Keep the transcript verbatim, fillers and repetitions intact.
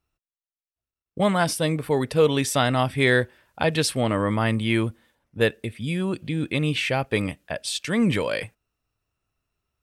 One last thing before we totally sign off here, I just want to remind you that if you do any shopping at Stringjoy,